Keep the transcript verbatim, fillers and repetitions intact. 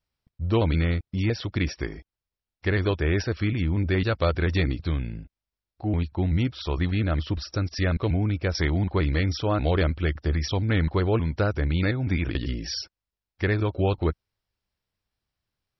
Domine, Iesu Christe. Credo te esse filium Dei Patre genitum. Cui cum ipso divinam substantiam communicas eunque immenso amore amplecteris omnemque voluntatem ineum diriis. Credo quoque